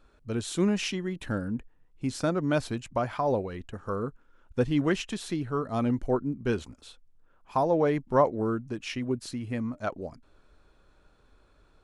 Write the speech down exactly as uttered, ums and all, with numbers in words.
But as soon as she returned, he sent a message by Holloway to her that he wished to see her on important business. Holloway brought word that she would see him at once.